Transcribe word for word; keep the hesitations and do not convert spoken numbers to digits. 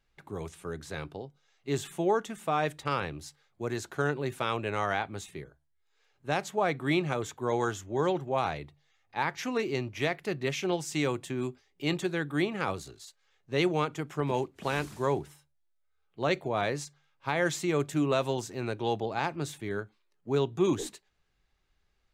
growth, for example, is four to five times what is currently found in our atmosphere. That's why greenhouse growers worldwide actually inject additional C O two into their greenhouses. They want to promote plant growth. Likewise, higher C O two levels in the global atmosphere will boost